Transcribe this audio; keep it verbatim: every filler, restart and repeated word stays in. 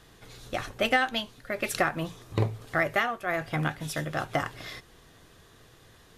Yeah, they got me. Crickets got me. All right, that'll dry. Okay, I'm not concerned about that.